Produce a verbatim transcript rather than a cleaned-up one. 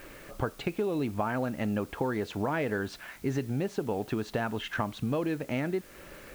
particularly violent and notorious rioters, is admissible to establish Trump's motive and it